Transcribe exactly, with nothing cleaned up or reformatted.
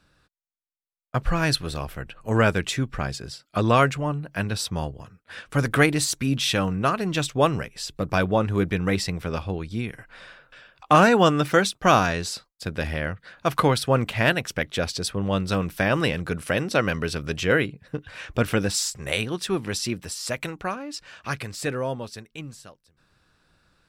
A prize was offered, or rather two prizes, a large one and a small one, for the greatest speed shown not in just one race, but by one who had been racing for the whole year. "I won the first prize," said the hare. "Of course, one can expect justice when one's own family and good friends are members of the jury. But for the snail to have received the second prize, I consider almost an insult to me."